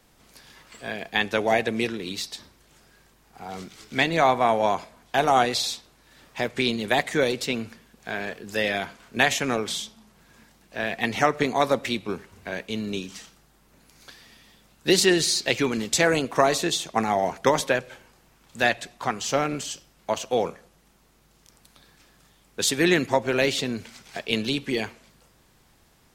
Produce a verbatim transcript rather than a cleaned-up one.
uh, and the wider Middle East. Um, many of our allies have been evacuating uh, their nationals uh, and helping other people uh, in need. This is a humanitarian crisis on our doorstep that concerns us all. The civilian population in Libya